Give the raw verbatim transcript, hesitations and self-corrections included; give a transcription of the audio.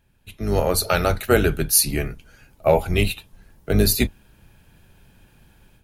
Nicht nur aus einer Quelle beziehen, auch nicht, wenn es die